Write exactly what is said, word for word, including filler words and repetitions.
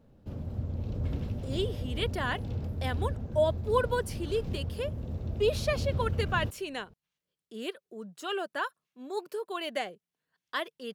এই হিরেটার এমন অপূর্ব ঝিলিক দেখে বিশ্বাসই করতে পারছি না! এর উজ্জ্বলতা মুগ্ধ করে দেয় আর